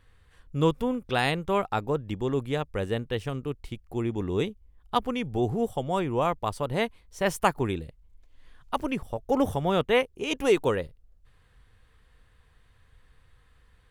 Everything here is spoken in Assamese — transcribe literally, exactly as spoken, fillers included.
নতুন ক্লায়েণ্টৰ আগত দিবলগীয়া প্ৰেজেণ্টেশ্যনটো ঠিক কৰিবলৈ আপুনি বহু সময় ৰোৱাৰ পাছতহে চেষ্টা কৰিলে। আপুনি সকলো সময়তে এইটোৱেই কৰে।